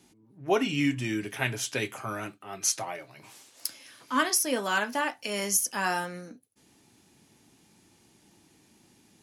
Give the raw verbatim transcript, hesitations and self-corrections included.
what do you do to kind of stay current on styling? Honestly, a lot of that is um,